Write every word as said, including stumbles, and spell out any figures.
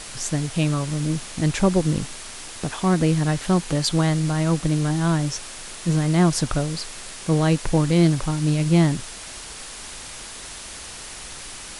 then came over me and troubled me, but hardly had I felt this when, by opening my eyes, as I now suppose, the light poured in upon me again.